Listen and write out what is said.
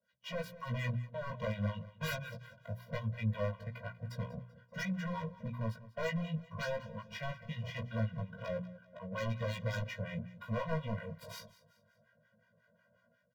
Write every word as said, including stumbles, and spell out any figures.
Just brilliant all day long, and a thumping dog to cap it all. Dream draw equals any club or championship London club away goes Rancho, come on your roots.